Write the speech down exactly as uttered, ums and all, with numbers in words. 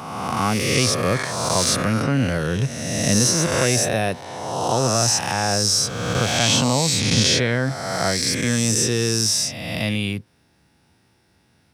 on Facebook called Sprinkler Nerd, and this is a place that all of us as professionals can share our experiences, any